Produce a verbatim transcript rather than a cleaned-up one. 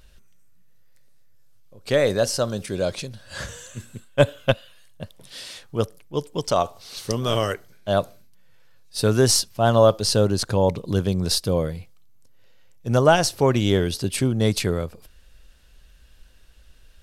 Okay, that's some introduction. we'll we'll we'll talk from the heart. Yep. So this final episode is called Living the Story. In the last forty years, the true nature of